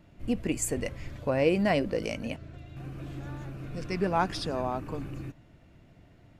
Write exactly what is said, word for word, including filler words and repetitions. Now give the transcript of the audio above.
i Prisede, koja je i najudaljenija. Je li tebi lakše ovako?